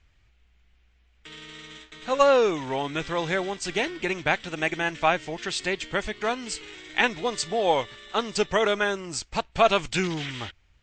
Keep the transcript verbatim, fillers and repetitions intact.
Hello, Raw Mithril here once again, getting back to the Mega Man five Fortress Stage Perfect runs, and once more, unto Proto Man's Putt-Putt of Doom.